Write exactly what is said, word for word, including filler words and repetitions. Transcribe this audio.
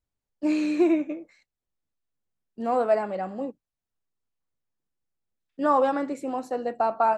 No, de verdad, mira, muy. No, obviamente hicimos el de papa